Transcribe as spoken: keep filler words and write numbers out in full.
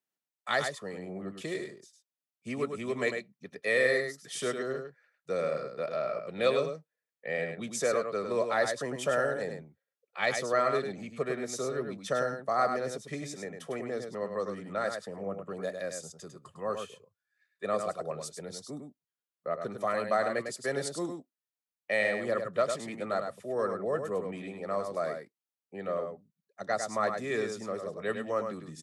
ice cream when we were kids. He would he would make get the eggs, the sugar, the the uh, vanilla, and we'd set up the little ice cream churn and ice around it, and he put it in the cylinder. We churned five minutes a piece, and then twenty minutes, my brother eating ice cream. I wanted to bring that essence to the commercial. Then I was like, I want to spin and scoop, but I couldn't find anybody to make a spin and scoop. And we had a production meeting the night before, and a wardrobe meeting, and I was like, you know, I got some ideas. You know, he's like, whatever you want to do, these